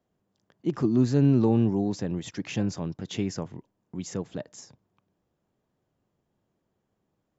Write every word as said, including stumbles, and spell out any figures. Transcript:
it could loosen loan rules and restrictions on purchase of resale flats